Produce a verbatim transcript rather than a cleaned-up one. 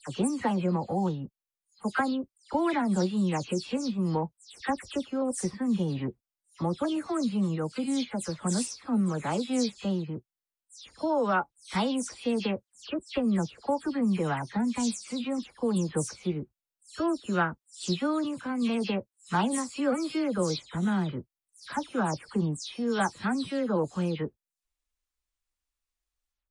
現在でも多い。他に、ポーランド人やチェチェン人も比較的多く住んでいる。元日本人抑留者とその子孫も在住している。気候は大陸性で、欠点の気候区分では亜寒帯湿潤気候に属する。冬季は非常に寒冷で、マイナスよんじゅうどを下回る。夏季は暑く日中はさんじゅうどを超える。